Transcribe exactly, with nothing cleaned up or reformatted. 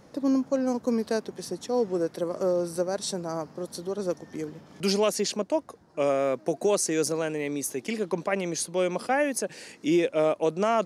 Антимонопольного комітету, після чого буде завершена процедура закупівлі. Дуже ласий шматок покоси і озеленення міста. Кілька компаній між собою махаються, і одна